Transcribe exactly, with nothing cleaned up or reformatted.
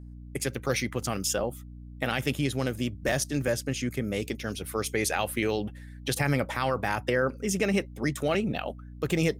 except the pressure he puts on himself. And I think he is one of the best investments you can make in terms of first base, outfield, just having a power bat there. Is he going to hit three twenty? No. But can he hit